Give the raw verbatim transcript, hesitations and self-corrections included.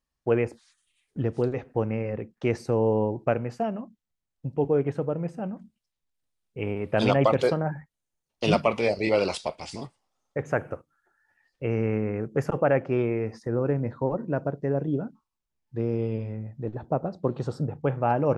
Puedes, le puedes poner queso parmesano, un poco de queso parmesano. Eh, En también la hay parte, personas... en ¿Mm? la parte de arriba de las papas, ¿no? Exacto. Eh, eso para que se dore mejor la parte de arriba de, de las papas, porque eso después va al horno.